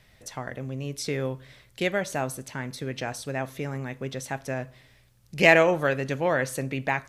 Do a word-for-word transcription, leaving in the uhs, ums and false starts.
It's hard, and we need to give ourselves the time to adjust without feeling like we just have to get over the divorce and be back